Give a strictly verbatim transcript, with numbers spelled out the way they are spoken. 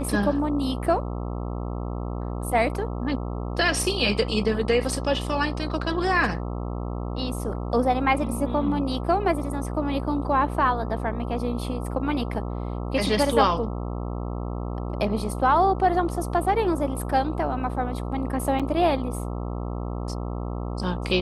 se Tá. comunicam, certo? Tá, sim, e e daí você pode falar então em qualquer lugar. Isso. Os animais eles se Hum, comunicam, mas eles não se comunicam com a fala, da forma que a gente se comunica. Porque, é tipo, por gestual. exemplo, é gestual ou, por exemplo, seus passarinhos, eles cantam, é uma forma de comunicação entre eles. Ok.